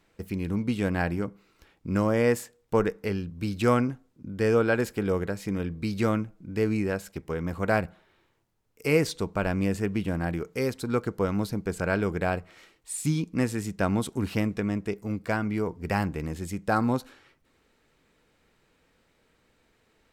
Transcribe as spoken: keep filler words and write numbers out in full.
Definir un billonario no es por el billón de dólares que logra, sino el billón de vidas que puede mejorar. Esto para mí es ser billonario. Esto es lo que podemos empezar a lograr si necesitamos urgentemente un cambio grande. Necesitamos